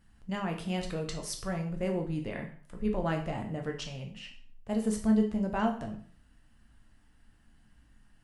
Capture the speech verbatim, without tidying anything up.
Now I can't go till spring, but they will be there, for people like that never change. That is the splendid thing about them.